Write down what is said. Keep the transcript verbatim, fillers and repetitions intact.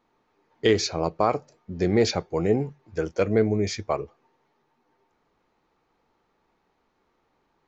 És a la part de més a ponent del terme municipal.